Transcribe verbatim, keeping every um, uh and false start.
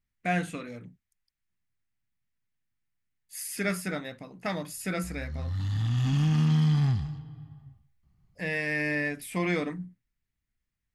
Ben soruyorum. Sıra sıra mı yapalım? Tamam, sıra sıra yapalım. Ee, soruyorum.